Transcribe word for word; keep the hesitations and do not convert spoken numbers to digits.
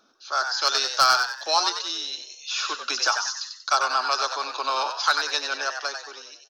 actually তার quality should be just, কারণ আমরা যখন কোনো ফান্ডিং এর জন্য অ্যাপ্লাই করি